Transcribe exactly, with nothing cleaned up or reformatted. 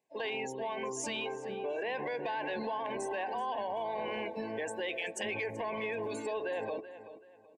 Plays one scene, but everybody wants their own. Guess they can take it from you, so they're